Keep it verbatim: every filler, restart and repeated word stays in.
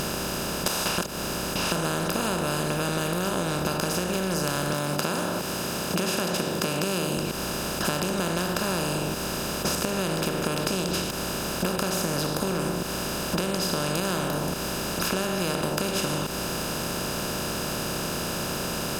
Abantu aba nibamanywa omu mpaka z'ebyemizaano nka Joshua Cheptegei, Halima Nakai, Stephen Kiprotich, Dorcas Nzukuru, Dennis Onyango, Flavia Okecho.